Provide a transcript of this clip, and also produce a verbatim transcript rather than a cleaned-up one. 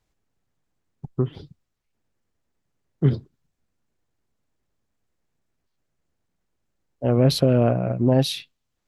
يا باشا، ماشي.